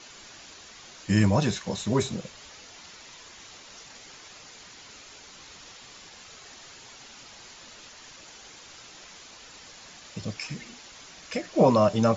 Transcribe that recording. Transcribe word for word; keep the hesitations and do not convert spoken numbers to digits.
えー、マジですか？すごいですね。えっと、け結構な田